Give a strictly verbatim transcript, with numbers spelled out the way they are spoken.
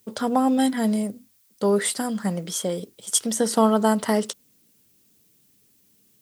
Bu tamamen, hani, doğuştan, hani, bir şey. Hiç kimse sonradan telkin